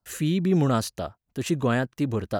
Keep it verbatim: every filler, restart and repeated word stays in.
Fee बी म्हूण आसता, तशी गोंयांत ती भरतात.